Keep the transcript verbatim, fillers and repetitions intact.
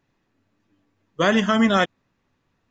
ولی همین